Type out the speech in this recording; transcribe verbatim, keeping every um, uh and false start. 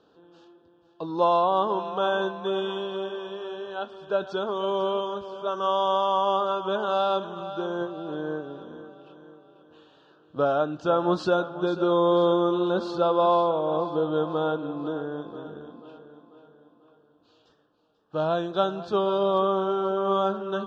اللهم إني أفدته الثناء بحمدك وأنت مسدد للصواب بمنك فأيقنت أنك